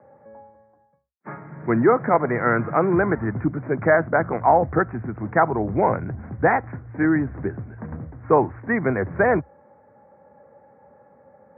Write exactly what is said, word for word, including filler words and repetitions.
When your company earns unlimited two percent cash back on all purchases with Capital One, that's serious business. So, Stephen at San